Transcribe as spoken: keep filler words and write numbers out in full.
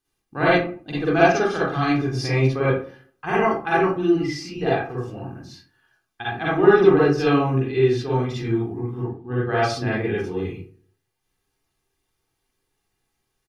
right? Like the metrics are kind to the Saints, but I don't I don't really see that performance. And where the red zone is going to regress negatively.